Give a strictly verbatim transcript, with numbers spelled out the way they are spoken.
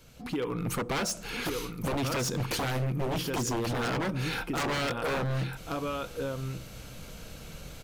hier unten verpasst, hier unten wenn verpasst, ich das im Kleinen nicht gesehen habe. Nicht gesehen aber, habe. Ähm, aber ähm,